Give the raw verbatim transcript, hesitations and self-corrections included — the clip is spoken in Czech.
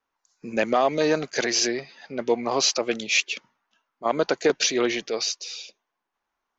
Nemáme jen krizi nebo mnoho stavenišť; máme také příležitost.